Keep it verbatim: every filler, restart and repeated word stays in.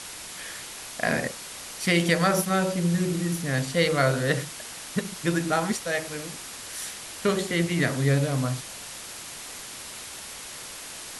Yani şey Kemal Sunal filmleri bilirsin yani şey var böyle gıdıklanmış ayaklarımız. Çok şey değil yani uyarı amaçlı.